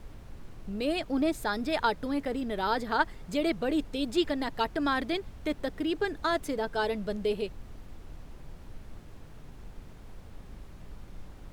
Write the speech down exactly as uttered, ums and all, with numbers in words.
में उ'नें सांझे आटोएं करी नराज हा जेह्ड़े बड़ी तेजी कन्नै कट्ट मारदे न ते तकरीबन हादसे दा कारण बनदे हे।